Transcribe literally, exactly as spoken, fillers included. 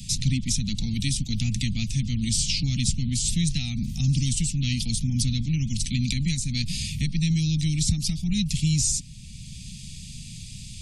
გრიპისა და კოვიდის უკვე დადგება თებერვლის შუა რიცხვებისთვის და ამ დროისთვის უნდა იყოს მომზადებული როგორც კლინიკები, ასევე ეპიდემიოლოგიური სამსახური დღის